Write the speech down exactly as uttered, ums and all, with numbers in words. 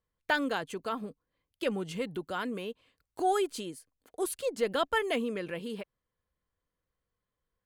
تنگ آ چکا ہوں کہ مجھے دکان میں کوئی چیز اس کی جگہ پر نہیں مل رہی ہے۔